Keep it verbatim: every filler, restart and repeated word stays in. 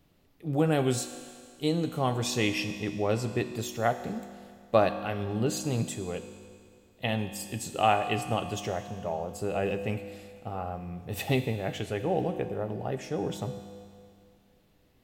when I was in the conversation, it was a bit distracting, but I'm listening to it, and it's uh, it's not distracting at all. It's a, I, I think, um, if anything, actually it's like, oh, look, they're at a live show or something.